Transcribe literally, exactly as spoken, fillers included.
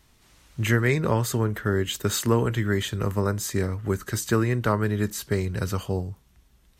Germain also encouraged the slow integration of Valencia with Castilian-dominated Spain as a whole.